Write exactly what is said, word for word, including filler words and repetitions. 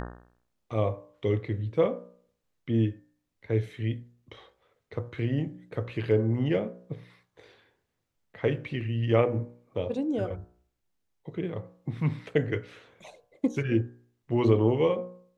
A. Dolce Vita. B. Caifri, Capri, Caipirinha. Caipirinha. Caipirinha. Ja. Okay, ja. Danke. C. Bossa Nova.